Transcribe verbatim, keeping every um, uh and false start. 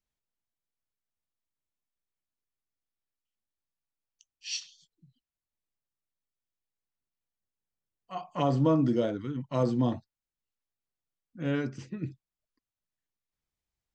A- Azman'dı galiba, değil mi? Azman. Evet.